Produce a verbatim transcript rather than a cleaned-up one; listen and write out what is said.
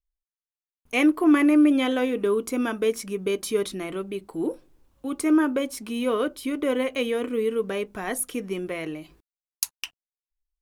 En kumane minyalo yudo ute ma bechgi bet yot Nairobi kuu? Ute ma bechgi yot yudore e yor Ruiru Bypass kidhi mbele.